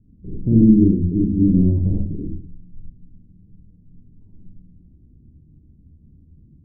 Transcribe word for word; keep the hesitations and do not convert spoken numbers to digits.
ten years in juvenile custody.